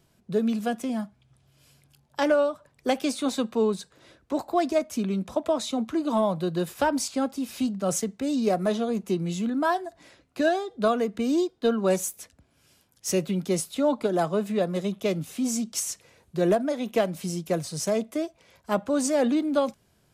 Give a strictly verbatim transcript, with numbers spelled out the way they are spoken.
deux mille vingt et un. Alors, la question se pose, pourquoi y a-t-il une proportion plus grande de femmes scientifiques dans ces pays à majorité musulmane que dans les pays de l'Ouest? C'est une question que la revue américaine Physics de l'American Physical Society a posée à l'une d'entre